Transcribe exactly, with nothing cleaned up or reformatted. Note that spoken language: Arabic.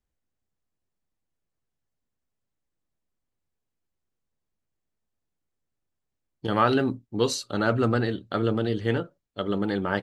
يا معلم بص، انا قبل ما انقل قبل ما انقل هنا قبل ما انقل معاك